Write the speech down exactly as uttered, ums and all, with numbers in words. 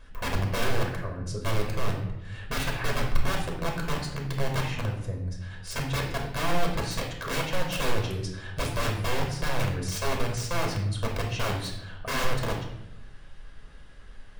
currents of our kind, we should have a perfectly constant condition of things, subject only to such gradual changes as by voice and receiving seasons with the juice, or